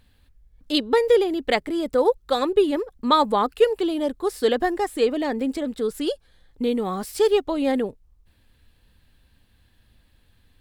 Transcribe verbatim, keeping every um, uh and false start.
ఇబ్బంది లేని ప్రక్రియతో కాంబియం మా వాక్యూమ్ క్లీనర్కు సులభంగా సేవలు అందించడం చూసి నేను ఆశ్చర్యపోయాను.